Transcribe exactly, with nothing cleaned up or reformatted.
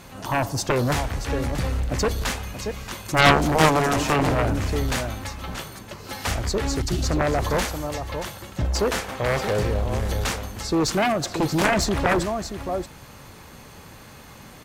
Half the steering off. Half the steering off. That's it. That's it. Now roll the machine round. That's it. So take some of that luck off. Some of that luck off. That's it. Oh, okay. Yeah. Okay. See us now. It's keeping nice and close. Nice and close.